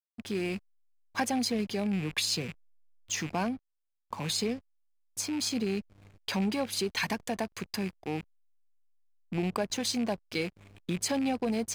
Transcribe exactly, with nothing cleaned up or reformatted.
여기에 화장실 겸 욕실, 주방, 거실, 침실이 경계 없이 다닥다닥 붙어있고 문과 출신답게 이천여 권의